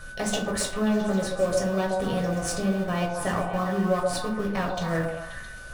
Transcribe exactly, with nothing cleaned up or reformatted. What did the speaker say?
Esterbrook sprang from his horse and left the animal standing by itself while he walked swiftly out to her.